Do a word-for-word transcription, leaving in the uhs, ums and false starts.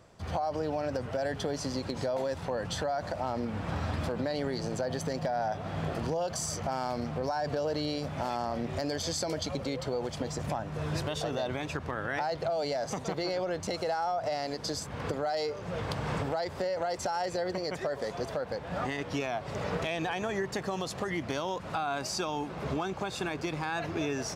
Probably one of the better choices you could go with for a truck um, for many reasons. I just think uh, looks, um, reliability, um, and there's just so much you could do to it, which makes it fun. Especially the adventure part, right? I, oh yes, to being able to take it out and it's just the right, right fit, right size, everything. It's perfect. It's perfect. Heck yeah! And I know your Tacoma's pretty built. Uh, so one question I did have is,